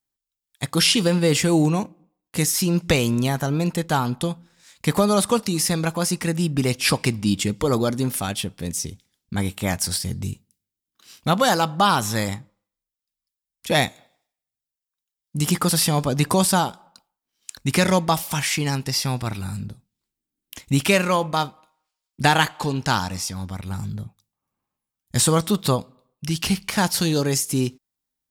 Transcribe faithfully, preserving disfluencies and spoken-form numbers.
Ecco, Shiva invece è uno che si impegna talmente tanto che quando lo ascolti sembra quasi credibile ciò che dice, poi lo guardi in faccia e pensi, ma che cazzo stai a dire? Ma poi alla base, cioè, di che cosa stiamo parlando? Di cosa, di che roba affascinante stiamo parlando? Di che roba da raccontare stiamo parlando? E soprattutto, di che cazzo gli dovresti